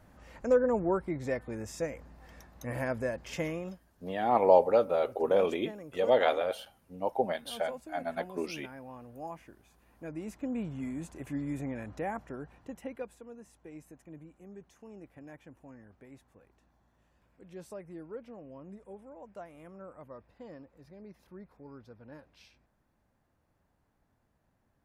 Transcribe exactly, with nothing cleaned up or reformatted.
and they're going to work exactly the same. You're going to have that chain. N'hi ha en l'obra de Corelli i a vegades no comencen en anacrusi. Now these can be used if you're using an adapter to take up some of the space that's going to be in between the connection point and your base plate. But just like the original one, the overall diameter of our pin is going to be three quarters of an inch.